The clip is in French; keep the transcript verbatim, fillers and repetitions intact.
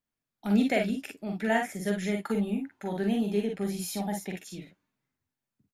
En italique, on place les objets connus pour donner une idée des positions respectives.